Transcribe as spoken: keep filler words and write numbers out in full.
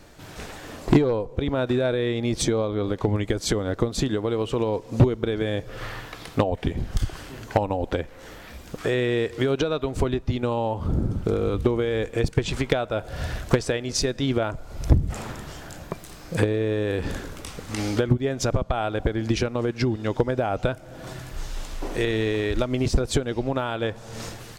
Io prima di dare inizio alle comunicazioni, al Consiglio, volevo solo due breve noti o note. E vi ho già dato un fogliettino eh, dove è specificata questa iniziativa eh, dell'udienza papale per il diciannove giugno come data. L'amministrazione comunale